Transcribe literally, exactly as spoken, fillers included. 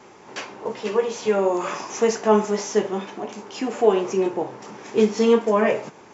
Okay, what is your first come first serve? Huh? What is Q four in Singapore? In Singapore, right?